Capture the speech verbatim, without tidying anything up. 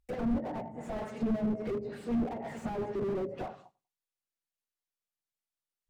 Send the exercise community to free exercise videos dot com.